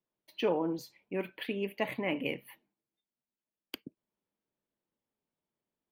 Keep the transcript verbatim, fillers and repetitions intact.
Jones yw'r prif dechnegydd.